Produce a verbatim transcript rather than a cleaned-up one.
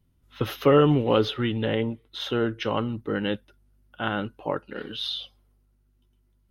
The firm was renamed Sir John Burnet and Partners.